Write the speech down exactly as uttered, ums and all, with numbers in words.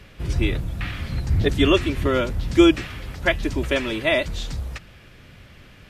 Here. If you're looking for a good practical family hatch,